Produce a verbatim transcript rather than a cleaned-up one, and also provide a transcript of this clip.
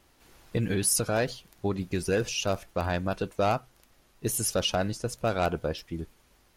In Österreich, wo die Gesellschaft beheimatet war, ist es wahrscheinlich das Paradebeispiel.